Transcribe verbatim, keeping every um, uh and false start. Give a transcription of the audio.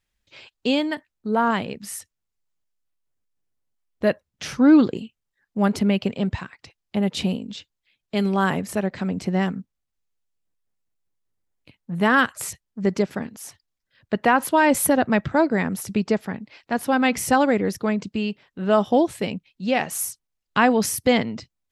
in lives that truly want to make an impact and a change in lives that are coming to them. That's the difference. But that's why I set up my programs to be different. That's why my accelerator is going to be the whole thing. Yes, I will spend